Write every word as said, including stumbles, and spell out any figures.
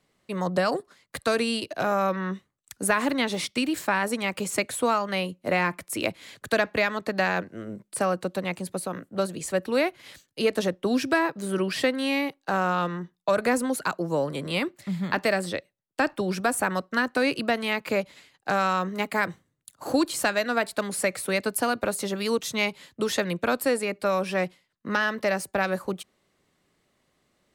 model, ktorý um, zahrňa, že štyri fázy nejakej sexuálnej reakcie, ktorá priamo teda celé toto nejakým spôsobom dosť vysvetľuje. Je to, že túžba, vzrušenie, um, orgazmus a uvoľnenie. Uh-huh. A teraz, že tá túžba samotná, to je iba nejaké, uh, nejaká chuť sa venovať tomu sexu. Je to celé proste, že výlučne duševný proces. Je to, že mám teraz práve chuť